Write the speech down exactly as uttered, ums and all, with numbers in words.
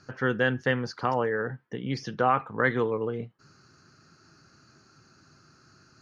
after a then-famous collier that used to dock regularly.